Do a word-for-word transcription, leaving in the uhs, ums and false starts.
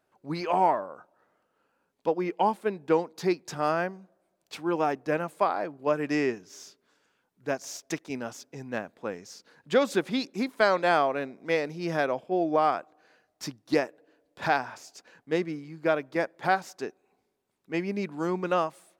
We are. But we often don't take time to really identify what it is that's sticking us in that place. Joseph, he, he found out, and man, he had a whole lot to get past. Maybe you got to get past it. Maybe you need room enough